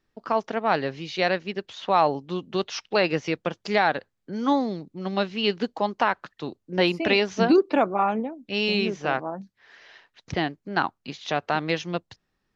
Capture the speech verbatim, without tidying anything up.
local de trabalho, a vigiar a vida pessoal do- de outros colegas e a partilhar num- numa via de contacto na Sim, empresa. do trabalho. Sim, do Exato. trabalho. Portanto, não, isto já está mesmo a